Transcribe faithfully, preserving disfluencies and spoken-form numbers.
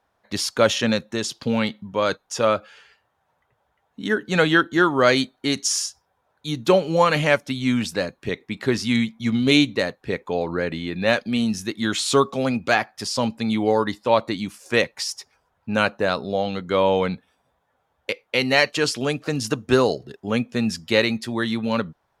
discussion at this point, but uh, you're, you know, you're, you're right. It's, you don't want to have to use that pick because you, you made that pick already. And that means that you're circling back to something you already thought that you fixed not that long ago. And, and that just lengthens the build. It lengthens getting to where you want to